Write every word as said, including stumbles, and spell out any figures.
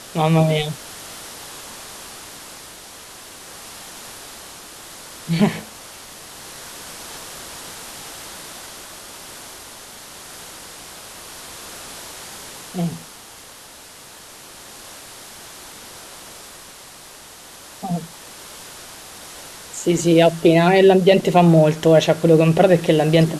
Mamma mia. Mh. Ah. Sì, sì, Appena e l'ambiente fa molto, eh, cioè quello che ho imparato è che l'ambiente